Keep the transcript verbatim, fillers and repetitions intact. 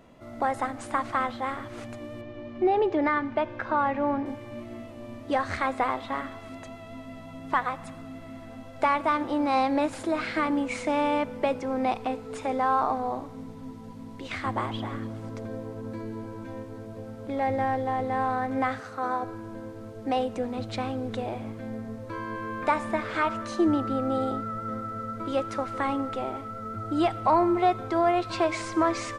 بازم سفر رفت، نمیدونم به کارون یا خزر رفت. فقط دردم اینه مثل همیشه بدون اطلاع و بیخبر رفت. لا لا لا لا نخواب میدون جنگه، دست هر کی میبینی یه تفنگه، یه عمر دور چشماش